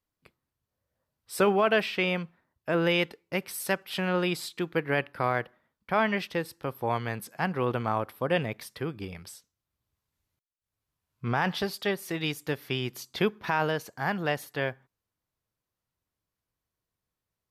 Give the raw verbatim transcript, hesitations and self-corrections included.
So what a shame a late, exceptionally stupid red card tarnished his performance and ruled him out for the next two games. Manchester City's defeats to Palace and Leicester